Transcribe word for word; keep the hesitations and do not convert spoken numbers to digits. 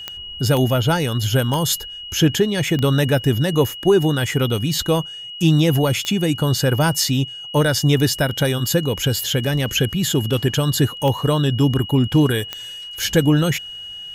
zauważając, że most przyczynia się do negatywnego wpływu na środowisko i niewłaściwej konserwacji oraz niewystarczającego przestrzegania przepisów dotyczących ochrony dóbr kultury, w szczególności